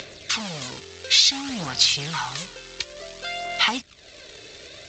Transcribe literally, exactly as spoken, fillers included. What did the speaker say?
父生我劬劳，还